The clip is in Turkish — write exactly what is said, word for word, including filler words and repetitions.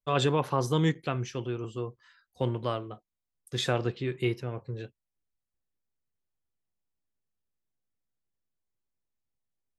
Acaba fazla mı yüklenmiş oluyoruz o konularla dışarıdaki eğitime bakınca?